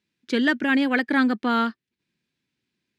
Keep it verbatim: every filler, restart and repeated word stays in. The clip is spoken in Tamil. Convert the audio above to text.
செல்லப்பிராணிய வளர்க்கறாங்கப்பா.